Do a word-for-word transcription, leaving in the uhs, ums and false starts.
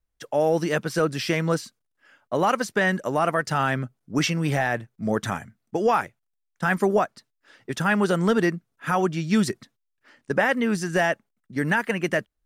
to all the episodes of Shameless? A lot of us spend a lot of our time wishing we had more time. But why? Time for what? If time was unlimited, how would you use it? The bad news is that you're not going to get that